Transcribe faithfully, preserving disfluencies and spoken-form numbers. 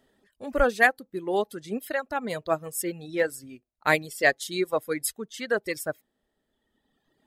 Um projeto piloto de enfrentamento à hanseníase. A iniciativa foi discutida terça-feira